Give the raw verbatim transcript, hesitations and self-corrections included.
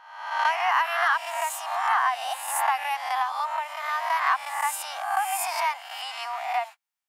Pada arena aplikasi Mudah Alih, Instagram telah memperkenalkan aplikasi permesejan video dan